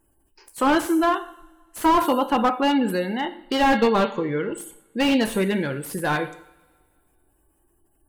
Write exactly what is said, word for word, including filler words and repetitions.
Sonrasında sağa sola tabakların üzerine birer dolar koyuyoruz ve yine söylemiyoruz size ait